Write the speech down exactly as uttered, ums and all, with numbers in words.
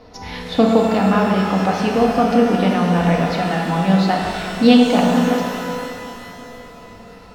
Su enfoque amable y compasivo contribuyen a una relación armoniosa y en calma.